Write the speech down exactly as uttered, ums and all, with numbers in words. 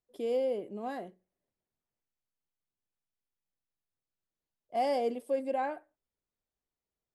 Que, não é? É, ele foi virar.